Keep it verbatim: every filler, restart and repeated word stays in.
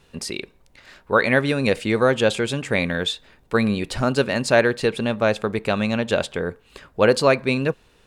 We're interviewing a few of our adjusters and trainers, bringing you tons of insider tips and advice for becoming an adjuster, what it's like being the